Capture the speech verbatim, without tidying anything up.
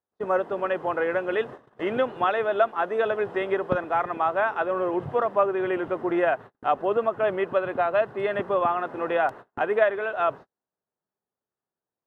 மருத்துவமனை போன்ற இடங்களில் இன்னும் மழை வெள்ளம் அதிக அளவில் தேங்கியிருப்பதன் காரணமாக அதனுடைய உட்புற பகுதிகளில் இருக்கக்கூடிய பொதுமக்களை மீட்பதற்காக தீயணைப்பு வாகனத்தினுடைய அதிகாரிகள்